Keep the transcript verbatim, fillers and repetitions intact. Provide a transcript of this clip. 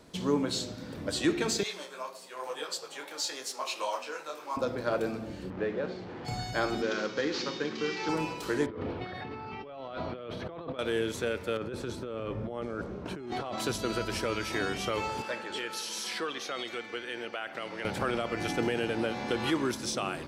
This room is, as you can see, maybe not your audience, but you can see it's much larger than the one that we had in Vegas. And uh, bass, I think we're doing pretty good. Well, uh, the scuttlebutt is that uh, this is the one or two top systems at the show this year. So Thank you, sir. It's surely sounding good, but in the background, we're going to turn it up in just a minute and the, the viewers decide.